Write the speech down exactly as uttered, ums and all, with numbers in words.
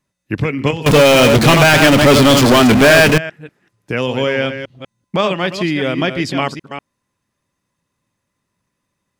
You're putting both uh, the comeback and the presidential run to bed. De La Hoya. Well, there might be, uh, might be some opportunity.